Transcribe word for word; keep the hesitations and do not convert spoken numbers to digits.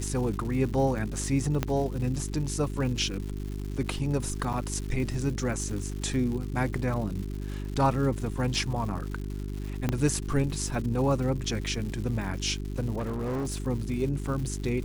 so agreeable and seasonable an instance of friendship, the King of Scots paid his addresses to Magdalen, daughter of the French monarch, and this prince had no other objection to the match than what arose from the infirm state